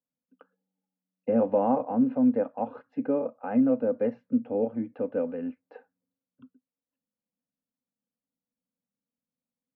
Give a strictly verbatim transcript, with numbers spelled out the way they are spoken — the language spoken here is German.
Er war Anfang der Achtziger einer der besten Torhüter der Welt.